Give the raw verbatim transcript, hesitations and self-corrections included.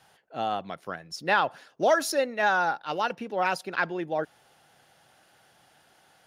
uh, my friends. Now, Larson, uh, a lot of people are asking, I believe Larson